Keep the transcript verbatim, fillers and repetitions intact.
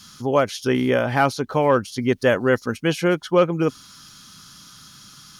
watch the uh, House of Cards to get that reference. Mister Hooks, welcome to the